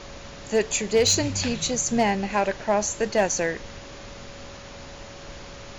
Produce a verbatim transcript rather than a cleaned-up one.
The tradition teaches men how to cross the desert.